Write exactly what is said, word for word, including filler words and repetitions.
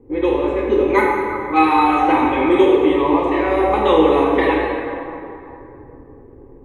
nhiệt độ nó sẽ tự động ngắt và giảm bảy mươi độ thì nó sẽ bắt đầu là chạy lại.